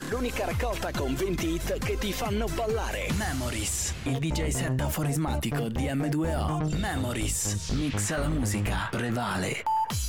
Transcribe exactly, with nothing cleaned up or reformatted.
L'unica raccolta con venti hit che ti fanno ballare. Memories, il D J set aforismatico di M due O. Memories, mixa la musica, prevale.